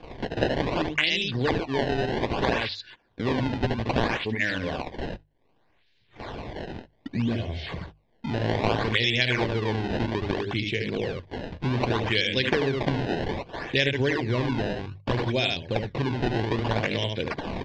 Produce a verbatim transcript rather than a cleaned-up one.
any great level of success from Aaron Rodgers. No. From any other P J Moore. Like, they had a great run game as well, but couldn't put it in the offense.